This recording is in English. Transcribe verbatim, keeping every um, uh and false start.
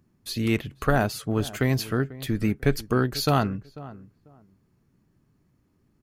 Associated Press was transferred to the Pittsburgh Sun.